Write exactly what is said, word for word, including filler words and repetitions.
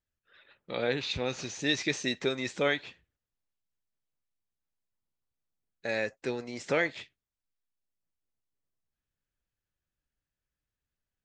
Ouais, je pense aussi. Est-ce que c'est Tony Stark? Euh, Tony Stark?